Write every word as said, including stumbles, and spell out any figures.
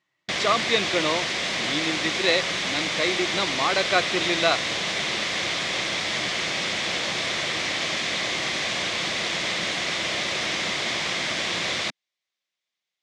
Champion ಕಣೋ, ನೀನಿಲ್ದಿದ್ರೆ ನನ್ನ ಕೈಲಿದ್ನ ಮಾಡಕ್ಕಾಗ್ತಿರ್ಲಿಲ್ಲ.